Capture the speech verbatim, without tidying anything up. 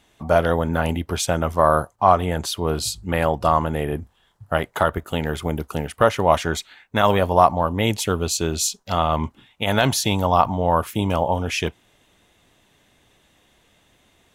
better when ninety percent of our audience was male dominated, right? Carpet cleaners, window cleaners, pressure washers. Now that we have a lot more maid services, um, and I'm seeing a lot more female ownership